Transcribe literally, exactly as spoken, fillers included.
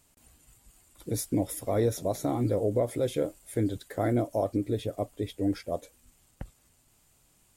Ist noch freies Wasser an der Oberfläche, findet keine ordentliche Abdichtung statt.